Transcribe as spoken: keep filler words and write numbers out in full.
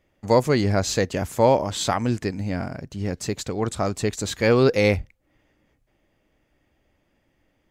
hvorfor I har sat jer for at samle den her, de her tekster, otteogtredive tekster, skrevet af